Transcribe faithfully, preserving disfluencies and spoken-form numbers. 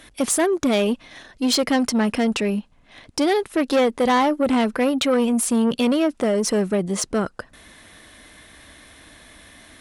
If some day you should come to my country, do not forget that I would have great joy in seeing any of those who have read this book.